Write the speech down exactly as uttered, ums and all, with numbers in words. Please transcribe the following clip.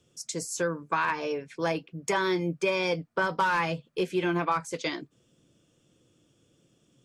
to survive, like done, dead, bye-bye if you don't have oxygen.